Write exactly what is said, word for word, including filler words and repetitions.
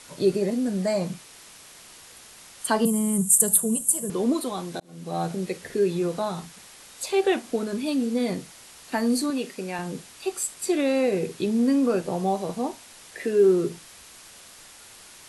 얘기를 했는데 자기는 진짜 종이책을 너무 좋아한다는 거야. 근데 그 이유가 책을 보는 행위는 단순히 그냥 텍스트를 읽는 걸 넘어서서 그